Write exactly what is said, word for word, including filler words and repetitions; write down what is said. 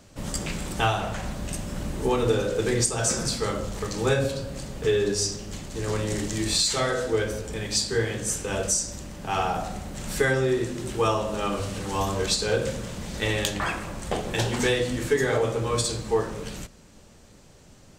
Uh, one of the, the biggest lessons from, from Lift is, you know, when you, you start with an experience that's uh, fairly well known and well understood, and, and you make, you figure out what the most important